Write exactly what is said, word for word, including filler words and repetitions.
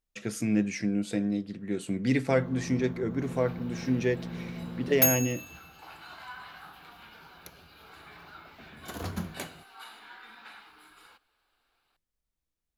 başkasının ne düşündüğünü seninle ilgili biliyorsun. Biri farklı düşünecek, öbürü farklı düşünecek. Bir de yani